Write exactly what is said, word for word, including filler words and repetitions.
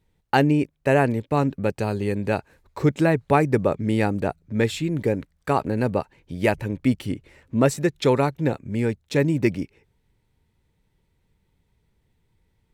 ꯑꯅꯤ ꯇꯔꯥꯅꯤꯄꯥꯟ ꯕꯠꯇꯥꯂꯤꯌꯟꯗ ꯈꯨꯠꯂꯥꯏ ꯄꯥꯏꯗꯕ ꯃꯤꯌꯥꯝꯗ ꯃꯦꯁꯤꯟ ꯒꯟ ꯀꯥꯞꯅꯅꯕ ꯌꯥꯊꯪ ꯄꯤꯈꯤ, ꯃꯁꯤꯗ ꯆꯥꯎꯔꯥꯛꯅ ꯃꯤꯑꯣꯏ ꯆꯅꯤꯗꯒꯤ